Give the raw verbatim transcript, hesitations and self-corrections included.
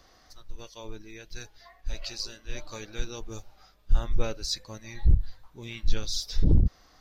و قابلیت حک زنده کایلا را با هم بررسی کنیم. او اینجا است.